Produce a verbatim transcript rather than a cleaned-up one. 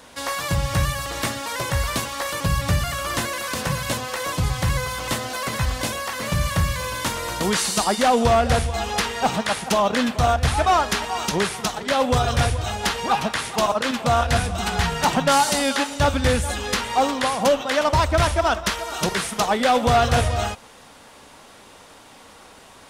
واسمع يا ولد احنا كبار البلد كمان، واسمع يا ولد احنا كبار البلد، احنا ابن نابلس اللهم يلا معاك كمان كمان. واسمع يا ولد